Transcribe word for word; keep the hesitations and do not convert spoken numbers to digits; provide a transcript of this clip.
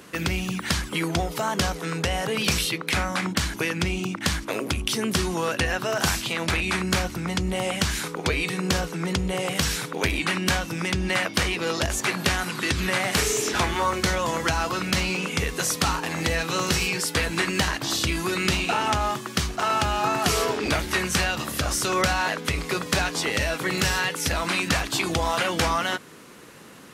With me, you won't find nothing better. You should come with me, and we can do whatever. I can't wait another minute, wait another minute, wait another minute, baby. Let's get down to business. Come on, girl, ride with me. Hit the spot and never leave. Spend the night, just you and me. Oh, oh, nothing's ever felt so right. Think about you every night. Tell me that you wanna, wanna.